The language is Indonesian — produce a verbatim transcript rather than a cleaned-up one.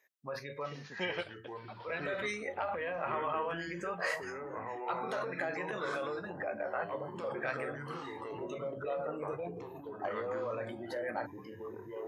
meskipun meskipun tapi apa ya hawa-hawa gitu ya, aku takut dikagetin loh kalau ini nggak nggak takut aku takut dikagetin gitu di belakang gitu kan ayo lagi bicarain aku